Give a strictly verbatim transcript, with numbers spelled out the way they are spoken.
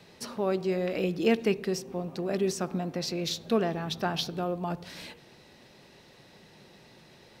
Hogy egy értékközpontú, erőszakmentes és toleráns társadalmat